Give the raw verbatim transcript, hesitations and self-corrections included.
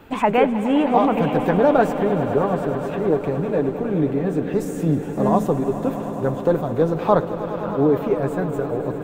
الحاجات دي هم اه فانت بتعملها بقى سكريننج دراسه مسحيه كامله لكل الجهاز الحسي العصبي للطفل، ده مختلف عن الجهاز الحركي. وفي اساتذه او